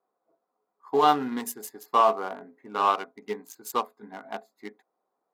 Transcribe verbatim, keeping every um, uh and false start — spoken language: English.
Juan misses his father and Pilar begins to soften her attitude.